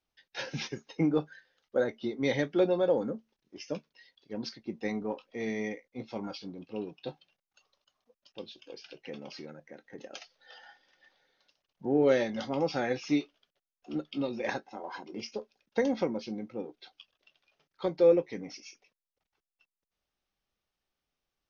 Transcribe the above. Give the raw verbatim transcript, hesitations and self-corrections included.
Entonces tengo por aquí mi ejemplo número uno, ¿listo? Digamos que aquí tengo eh, información de un producto. Por supuesto que no se iban a quedar callados. Bueno, vamos a ver si nos deja trabajar, ¿listo? Tengo información de un producto con todo lo que necesite.